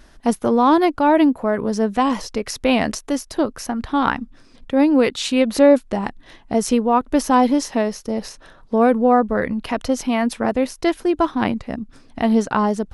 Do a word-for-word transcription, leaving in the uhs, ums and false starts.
As the lawn at Garden Court was a vast expanse, this took some time, during which she observed that, as he walked beside his hostess, Lord Warburton kept his hands rather stiffly behind him, and his eyes upon